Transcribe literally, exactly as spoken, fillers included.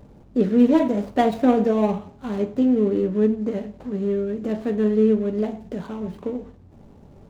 If we had that special door, I think we won't that we definitely won't let the house go.